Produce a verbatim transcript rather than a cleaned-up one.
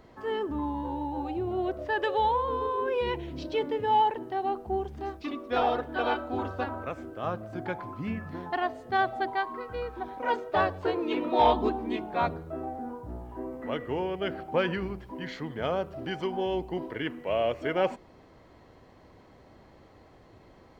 Целуются двое с четвертого курса. Четвертого курса. Расстаться, как видно. Расстаться, как видно. Расстаться не могут никак. В вагонах поют и шумят без умолку припасы на...